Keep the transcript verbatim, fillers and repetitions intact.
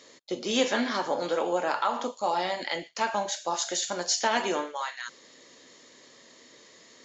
De dieven hawwe ûnder oare autokaaien en tagongspaskus fan it stadion meinaam.